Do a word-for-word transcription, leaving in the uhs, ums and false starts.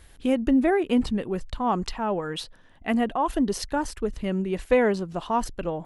He had been very intimate with Tom Towers, and had often discussed with him the affairs of the hospital.